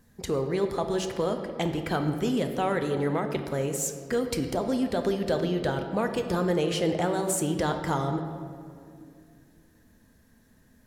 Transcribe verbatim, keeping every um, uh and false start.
To a real published book and become the authority in your marketplace, go to w w w dot market domination l l c dot com.